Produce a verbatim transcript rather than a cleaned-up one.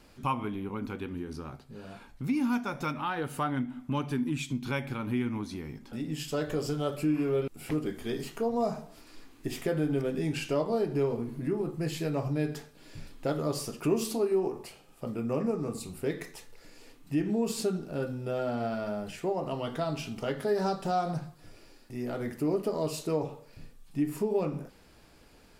Papa runter dem mir gesagt. Ja. Wie hat das dann angefangen mit den ersten Treckern hier in Osien? Die Trecker sind natürlich für den Krieg gekommen. Ich kenne nicht mehr irgendeinen dabei, der juht mich ja noch nicht. Dann aus der Klosterjud von den Nonnen und zum Fekt, die mussten einen äh, schweren amerikanischen Trecker gehabt haben. Die Anekdote aus der, die fuhren